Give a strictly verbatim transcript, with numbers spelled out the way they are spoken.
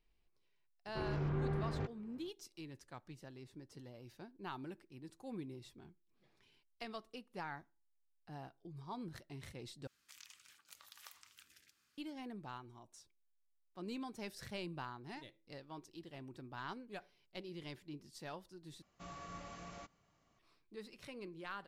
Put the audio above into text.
Uh, hoe het was om niet in het kapitalisme te leven, namelijk in het communisme. En wat ik daar uh, onhandig en geestdodelijk... Iedereen een baan had. Want niemand heeft geen baan, hè? Nee. Uh, want iedereen moet een baan. Ja. En iedereen verdient hetzelfde. Dus, dus ik ging een jaar